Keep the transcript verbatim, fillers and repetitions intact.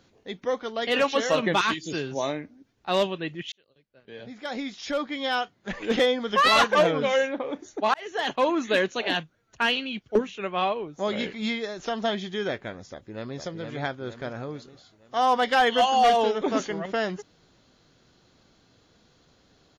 He broke a leg. Hit him with some boxes. I love when they do shit like that. Yeah. He's got. He's choking out Kane with a garden hose. Why is that hose there? It's like a tiny portion of a hose. Well, right. you, you sometimes you do that kind of stuff. You know what I mean? Sometimes you have those kind of hoses. Oh my God! He ripped oh, him right through the fucking fence.